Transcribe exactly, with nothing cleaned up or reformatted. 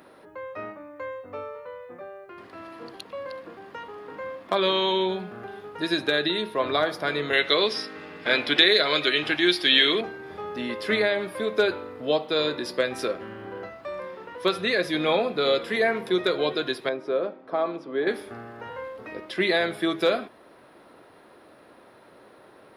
Hello, this is Daddy from Life's Tiny Miracles, and today I want to introduce to you the three M filtered water dispenser. Firstly, as you know, the three M filtered water dispenser comes with a three M filter,